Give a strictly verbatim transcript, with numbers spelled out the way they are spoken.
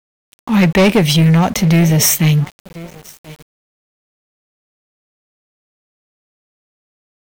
I beg of you not to do this thing.